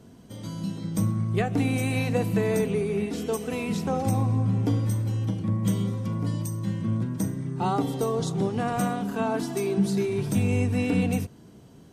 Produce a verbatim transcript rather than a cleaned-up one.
Γιατί δεν θέλεις το Χριστό, αυτός μονάχα στην ψυχή δίνει